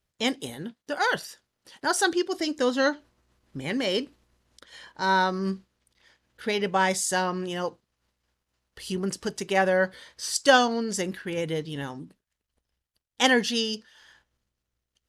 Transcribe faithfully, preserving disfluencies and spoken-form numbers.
and in the earth. Now, some people think those are man-made, um, created by some, you know, humans put together stones and created, you know, energy.